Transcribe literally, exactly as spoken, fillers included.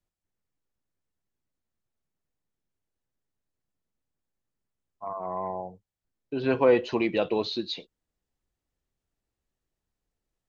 哦，就是会处理比较多事情。